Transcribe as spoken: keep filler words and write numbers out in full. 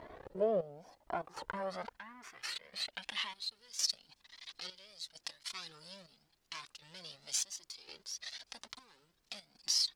These are the supposed ancestors of the House of Este, and it is with their final union, after many vicissitudes, that the poem ends.